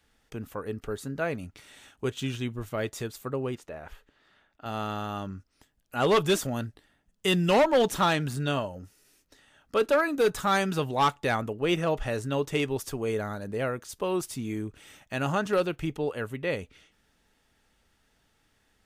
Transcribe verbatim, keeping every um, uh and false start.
open for in-person dining, which usually provide tips for the waitstaff. Um, I love this one. In normal times, no. But during the times of lockdown, the wait help has no tables to wait on, and they are exposed to you and a hundred other people every day.